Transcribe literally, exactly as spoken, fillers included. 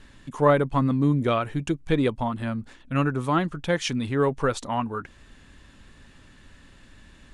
He cried upon the moon god, who took pity upon him, and under divine protection the hero pressed onward.